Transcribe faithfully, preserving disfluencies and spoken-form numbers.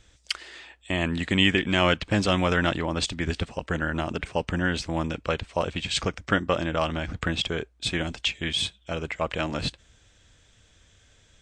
And you can either, now it depends on whether or not you want this to be the default printer or not. The default printer is the one that by default, if you just click the print button, it automatically prints to it, so you don't have to choose out of the drop-down list.